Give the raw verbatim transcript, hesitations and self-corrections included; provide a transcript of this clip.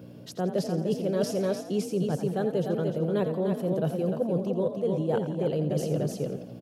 Estantes indígenas y simpatizantes durante una concentración con motivo del día de la invasión.